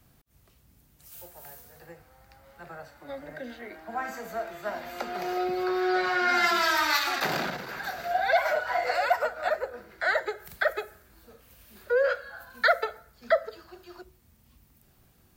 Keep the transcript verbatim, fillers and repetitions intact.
Ну, покажи. Ховайся за... за...